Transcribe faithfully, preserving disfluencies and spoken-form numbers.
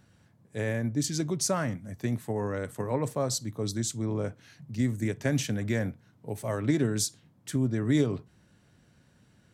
And this is a good sign, I think, for, uh, for all of us, because this will uh, give the attention, again, of our leaders to the real